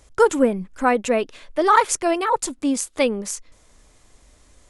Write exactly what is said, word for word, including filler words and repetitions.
Goodwin, cried Drake, the life's going out of these things.